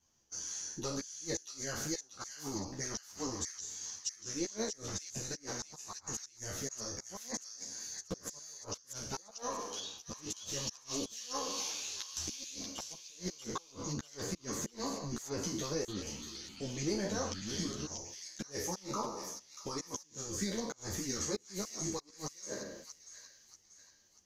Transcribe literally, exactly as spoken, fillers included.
donde sería fotografiado cada uno de los cajones superiores, donde tendría fotografiado de cajones, perforados delante lo visto hacia un agujero y posterior con un cablecillo fino, un cablecito de un milímetro telefónico, podemos introducirlo, cablecillos rígidos y podemos ver